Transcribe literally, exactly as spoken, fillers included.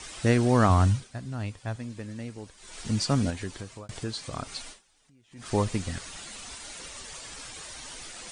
Day wore on. At night, having been enabled in some measure to collect his thoughts, he issued forth again.